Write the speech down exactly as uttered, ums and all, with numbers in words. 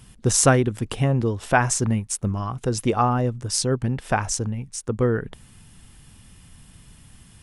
The sight of the candle fascinates the moth as the eye of the serpent fascinates the bird.